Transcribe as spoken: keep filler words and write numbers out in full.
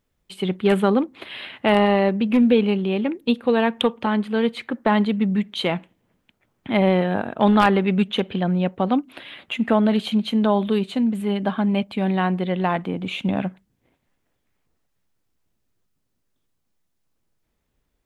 yazalım. Ee, bir gün belirleyelim. İlk olarak toptancılara çıkıp bence bir bütçe, ee, onlarla bir bütçe planı yapalım. Çünkü onlar için içinde olduğu için bizi daha net yönlendirirler diye düşünüyorum.